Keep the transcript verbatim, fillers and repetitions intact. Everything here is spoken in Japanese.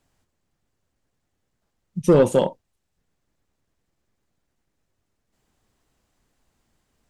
そうそ